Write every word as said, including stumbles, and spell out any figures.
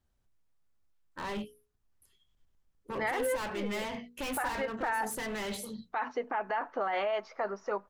Ai, Né, quem minha sabe, filha? né? Quem sabe no próximo Participar, semestre. participar da atlética do seu